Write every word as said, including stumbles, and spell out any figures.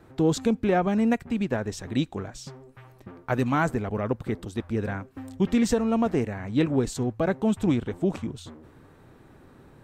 todos que empleaban en actividades agrícolas. Además de elaborar objetos de piedra, utilizaron la madera y el hueso para construir refugios.